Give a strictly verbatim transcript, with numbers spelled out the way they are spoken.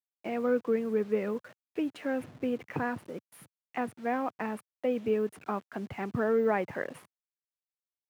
Evergreen Review features beat classics as well as debuts of contemporary writers.